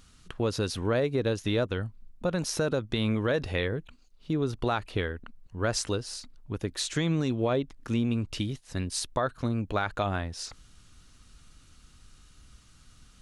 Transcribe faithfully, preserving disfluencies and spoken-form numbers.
was as ragged as the other, but instead of being red-haired, he was black-haired, restless, with extremely white gleaming teeth and sparkling black eyes.